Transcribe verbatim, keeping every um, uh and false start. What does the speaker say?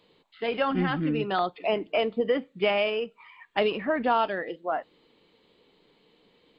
They don't have mm-hmm. to be milked. And, and to this day, I mean, her daughter is what,